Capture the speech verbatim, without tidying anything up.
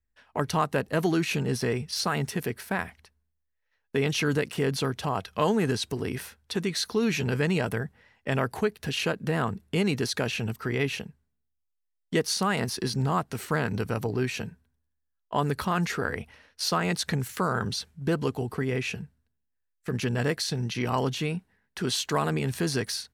are taught that evolution is a scientific fact. They ensure that kids are taught only this belief to the exclusion of any other and are quick to shut down any discussion of creation. Yet science is not the friend of evolution. On the contrary, science confirms biblical creation. From genetics and geology to astronomy and physics,